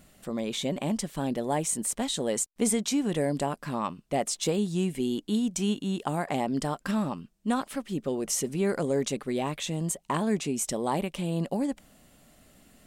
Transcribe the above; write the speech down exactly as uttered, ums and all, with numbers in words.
information and to find a licensed specialist, visit Juvederm dot com. That's J U V E D E R M dot com. Not for people with severe allergic reactions, allergies to lidocaine, or the